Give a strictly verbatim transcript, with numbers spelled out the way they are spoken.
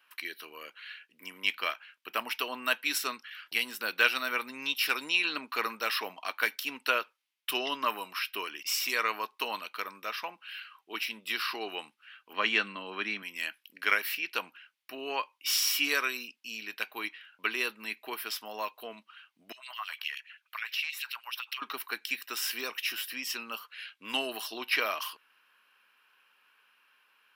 этого дневника, потому что он написан, я не знаю, даже, наверное, не чернильным карандашом, а каким-то тоновым, что ли, серого тона карандашом, очень дешевым военного времени графитом, по серой или такой бледной кофе с молоком бумаге. Прочесть это можно только в каких-то сверхчувствительных новых лучах.